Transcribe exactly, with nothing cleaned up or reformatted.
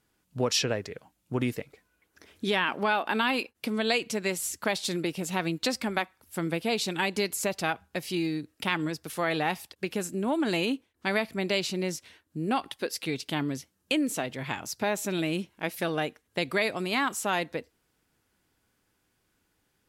What should I do? What do you think? Yeah, well, and I can relate to this question because having just come back from vacation, I did set up a few cameras before I left, because normally my recommendation is not to put security cameras inside your house. Personally, I feel like they're great on the outside, but